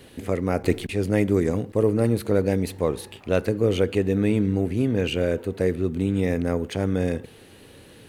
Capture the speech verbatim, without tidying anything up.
informatyki się znajdują w porównaniu z kolegami z Polski. Dlatego, że kiedy my im mówimy, że tutaj w Lublinie nauczamy